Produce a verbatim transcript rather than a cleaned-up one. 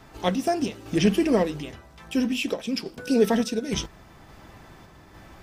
而第三点也是最重要的一点，就是必须搞清楚定位发射器的位置。